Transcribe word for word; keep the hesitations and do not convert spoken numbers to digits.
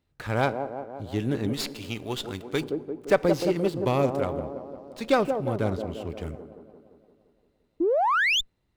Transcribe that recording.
کھرا ییٚلہِ نہٕ أمِس کِہِنۍ اوس أنٛدۍ پٔکۍ ژےٚ پزِ أمِس بال تراوُن ژٕ کیٛاہ اوسُکھ مٲدانس منٛز سونچان